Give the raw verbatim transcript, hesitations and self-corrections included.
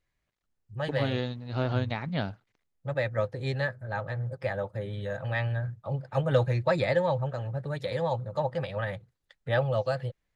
Nói Cũng về hơi hơi ừ, hơi ngán nhờ. nói về protein á là ông ăn ức gà luộc thì ờ, ông ăn ông ông cái luộc thì quá dễ đúng không, không cần phải tôi phải chỉ đúng không. Nhưng có một cái mẹo này, thì ông luộc á thì